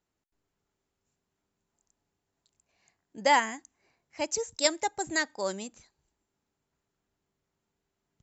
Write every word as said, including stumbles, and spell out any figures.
да хочу с кем то познакомить